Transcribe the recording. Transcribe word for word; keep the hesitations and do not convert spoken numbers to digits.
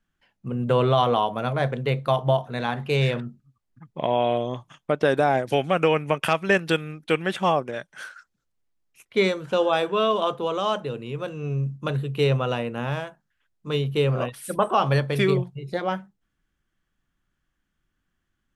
มันโดนหล่อหลอมมาตั้งแต่เป็นเด็กเกาะเบาะในร้านเกมอ๋อเข้าใจได้ผมมาโดนบังคับเล่นจนจนไม่ชอบเนี่ยเกม Survival เอาตัวรอดเดี๋ยวนี้มันมันคือเกมอะไรนะมีเกมอะไรแต่เมื่อก่อนมันจะเป็นฟิล เกมนี้ใช่ปะ